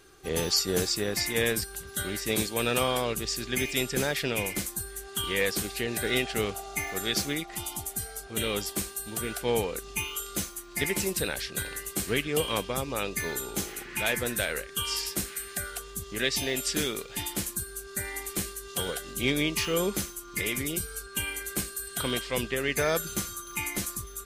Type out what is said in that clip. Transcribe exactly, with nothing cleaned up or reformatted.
Yes, yes, yes, yes. Greetings one and all. This is Liberty International. Yes, we've changed the intro for this week. Who knows, moving forward. Liberty International, Radio Aba Mango, live and direct. You're listening to our new intro, maybe, coming from Derry Dub.